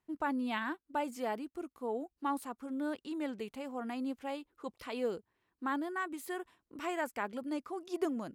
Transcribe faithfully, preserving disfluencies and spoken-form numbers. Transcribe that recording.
कम्पानिया बायजोआरिफोरखौ मावसाफोरनो इमेल दैथायहरनायनिफ्राय होबथायो, मानोना बिसोर भाइरास गाग्लोबनायखौ गिदोंमोन।